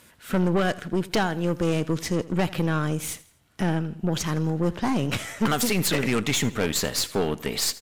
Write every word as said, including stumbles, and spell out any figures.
from the work that we've done, you'll be able to recognise um, what animal we're playing. And I've seen some of the audition process for this.